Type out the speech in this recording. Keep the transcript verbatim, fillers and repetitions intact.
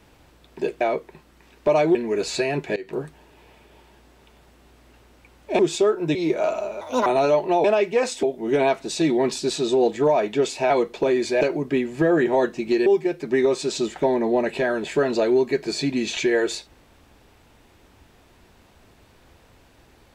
it out, but I went in with a sandpaper. And I was certain to, uh, and I don't know. And I guess we're going to have to see once this is all dry just how it plays out. It would be very hard to get it. We'll get to, because this is going to one of Karen's friends, I will get to see these chairs.